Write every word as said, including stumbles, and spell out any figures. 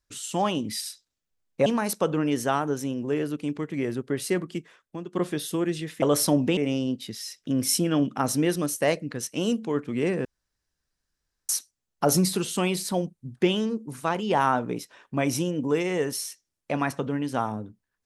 traduções bem mais padronizadas em inglês do que em português. Eu percebo que quando professores de elas são bem diferentes, ensinam as mesmas técnicas em português, as instruções são bem variáveis, mas em inglês é mais padronizado.